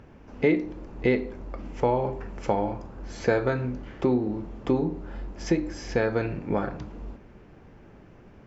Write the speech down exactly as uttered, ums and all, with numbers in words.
eight eight four four seven two two six seven one.